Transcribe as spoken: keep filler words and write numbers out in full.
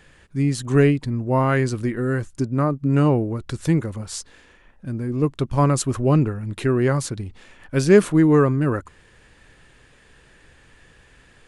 These great and wise of the earth did not know what to think of us, and they looked upon us with wonder and curiosity, as if we were a miracle.